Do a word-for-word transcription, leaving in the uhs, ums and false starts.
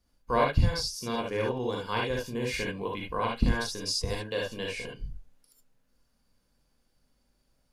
Broadcasts not available in high definition will be broadcast in standard definition.